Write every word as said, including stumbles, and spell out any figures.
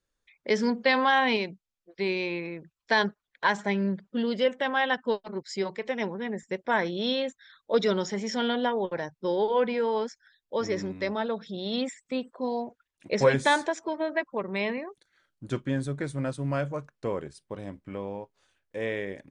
Es un tema de, de tan, hasta incluye el tema de la corrupción que tenemos en este país, o yo no sé si son los laboratorios, o si es un Mm, tema logístico. Eso hay Pues tantas cosas de por medio. yo pienso que es una suma de factores. Por ejemplo, eh,